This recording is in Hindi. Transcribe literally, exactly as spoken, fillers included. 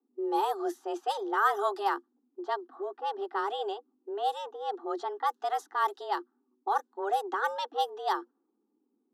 मैं गुस्से से लाल हो गया जब भूखे भिखारी ने मेरे दिए भोजन का तिरस्कार किया और कूड़ेदान में फेंक दिया।